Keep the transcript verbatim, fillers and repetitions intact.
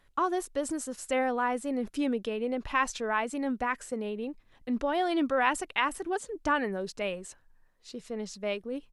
All this business of sterilizing and fumigating and pasteurizing and vaccinating and boiling in boracic acid wasn't done in those days, she finished vaguely.